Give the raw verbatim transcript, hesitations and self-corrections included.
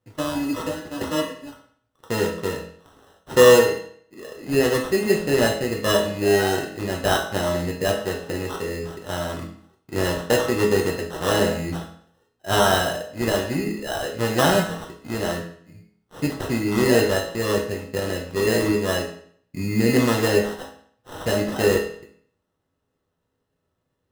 Cool, cool. So, you know, the biggest thing I think about your, you know, background and your depth of finishes, um, you know, especially with like the glaze, uh, you know, you, uh, your last, you know, sixty years, I feel like have done a very, like, minimalist, centric,